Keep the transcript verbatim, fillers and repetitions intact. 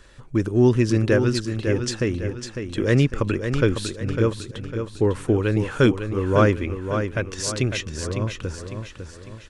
with all his endeavours could he attain to any public post in the government, or afford any hope of arriving at distinction thereafter.